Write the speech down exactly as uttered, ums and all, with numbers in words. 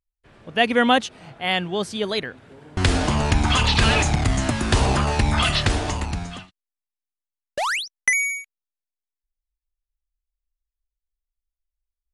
Well, thank you very much, and we'll see you later.